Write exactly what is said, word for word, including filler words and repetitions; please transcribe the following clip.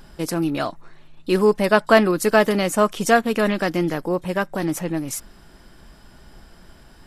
예정이며 이후 백악관 로즈가든에서 기자회견을 갖는다고 백악관은 설명했습니다.